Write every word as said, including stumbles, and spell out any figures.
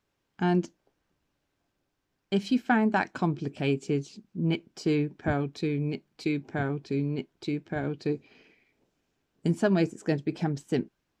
And if you find that complicated, knit two, purl two, knit two, purl two, knit two, purl two, in some ways it's going to become simple.